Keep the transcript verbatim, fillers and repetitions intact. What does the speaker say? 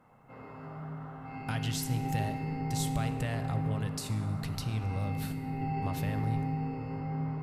I just think that despite that, I wanted to continue to love my family.